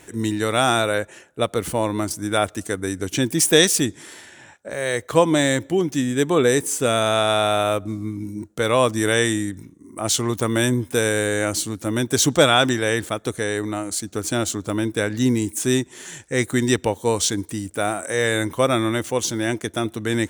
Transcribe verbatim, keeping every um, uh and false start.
migliorare la performance didattica dei docenti stessi. Eh, come punti di debolezza, mh, però direi assolutamente, assolutamente superabile, è il fatto che è una situazione assolutamente agli inizi e quindi è poco sentita e ancora non è forse neanche tanto bene